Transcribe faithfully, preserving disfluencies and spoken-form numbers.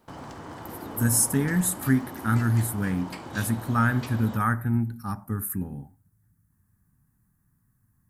The stairs creaked under his weight as he climbed to the darkened upper floor.